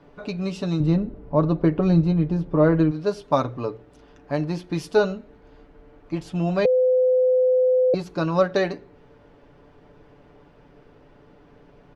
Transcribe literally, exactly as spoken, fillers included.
ignition engine or the petrol engine, it is provided with a spark plug, and this piston, its movement is converted